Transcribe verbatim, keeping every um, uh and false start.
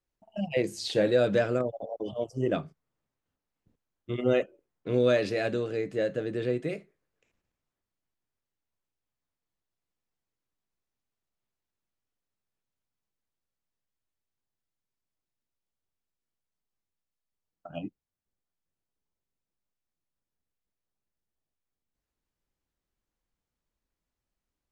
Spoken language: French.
Et je suis allé à Berlin en en janvier, là. Ouais, ouais, j'ai adoré. T'es- T'avais déjà été? Ouais.